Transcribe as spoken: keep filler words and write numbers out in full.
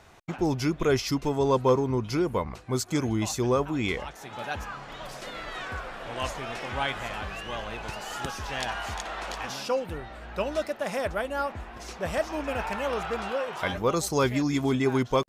Triple G прощупывал оборону джебом, маскируя силовые. Альварес ловил его левой по